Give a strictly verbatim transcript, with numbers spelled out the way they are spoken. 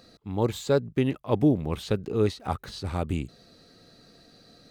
مرثد بن ابو مرثد ٲسؠ اَکھ صُحابی.